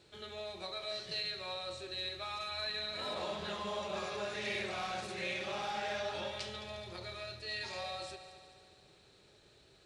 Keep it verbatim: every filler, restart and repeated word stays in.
नमो भगवते वासुदेवाय ओम नमो भगवते वासुदेवाय ओम नमो भगवते वासु